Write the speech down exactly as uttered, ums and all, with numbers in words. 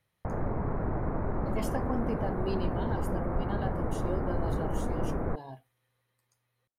Aquesta quantitat mínima es denomina la tensió de deserció solar.